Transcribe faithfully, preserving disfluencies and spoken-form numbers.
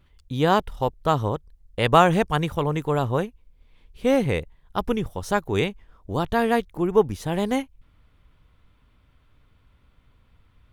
ইয়াত সপ্তাহত এবাৰহে পানী সলনি কৰা হয়, সেয়েহে আপুনি সঁচাকৈয়ে ৱাটাৰ ৰাইড কৰিব বিচাৰেনে?